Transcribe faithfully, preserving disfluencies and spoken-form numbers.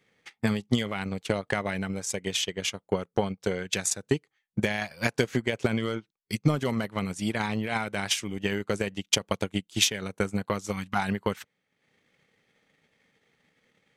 amit nyilván, hogyha Kawhi nem lesz egészséges, akkor pont jazzhetik, de ettől függetlenül itt nagyon megvan az irány, ráadásul ugye ők az egyik csapat, akik kísérleteznek azzal, hogy bármikor